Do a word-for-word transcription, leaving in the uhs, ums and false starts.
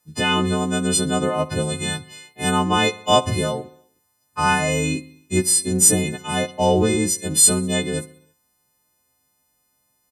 downhill, and then there's another uphill again. And on my uphill, I, it's insane. I always am so negative.